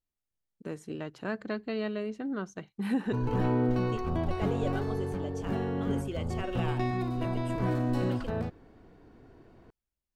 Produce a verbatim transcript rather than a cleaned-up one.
Deshilachada, creo que ya le dicen, no sé. Sí, acá le llamamos deshilachada, ¿no? Deshilachar la, la pechuga. Imagínate.